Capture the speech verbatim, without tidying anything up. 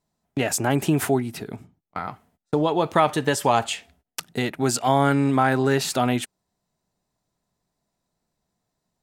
Yes, nineteen forty-two. Wow. So what what prompted this watch? It was on my list on H B O.